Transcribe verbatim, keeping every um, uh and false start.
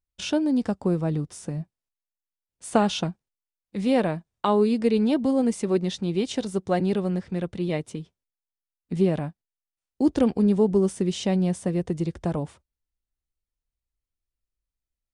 Совершенно никакой эволюции. Саша. Вера, а у Игоря не было на сегодняшний вечер запланированных мероприятий. Вера. Утром у него было совещание совета директоров.